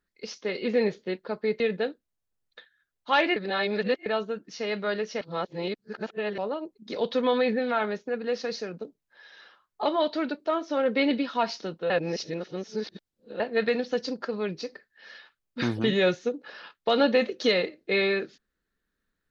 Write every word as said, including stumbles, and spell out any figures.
İşte izin isteyip kapıyı girdim. Hayret binayım dedi. Biraz da şeye böyle şey hazneyim falan. Oturmama izin vermesine bile şaşırdım. Ama oturduktan sonra beni bir haşladı. Yani işte nasıl ve benim saçım kıvırcık Hı hı. biliyorsun. Bana dedi ki e,